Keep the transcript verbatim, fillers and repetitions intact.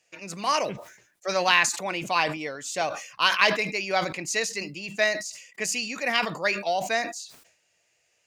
Titans model for the last twenty-five years. So I, I think that you have a consistent defense because, see, you can have a great offense,